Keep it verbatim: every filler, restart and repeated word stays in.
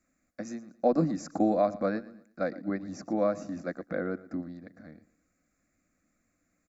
as in although he scold us but then like when he scold us he's like a parent to me that kind